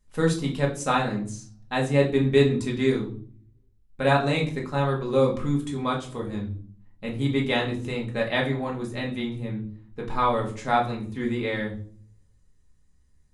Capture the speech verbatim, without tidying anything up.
First he kept silence, as he had been bidden to do. But at length the clamor below proved too much for him, and he began to think that everyone was envying him the power of traveling through the air.